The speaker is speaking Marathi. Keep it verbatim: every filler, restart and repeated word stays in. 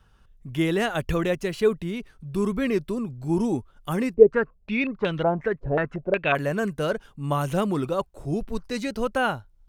गेल्या आठवड्याच्या शेवटी दुर्बिणीतून गुरू आणि त्याच्या तीन चंद्रांचं छायाचित्र काढल्यानंतर माझा मुलगा खूप उत्तेजित होता.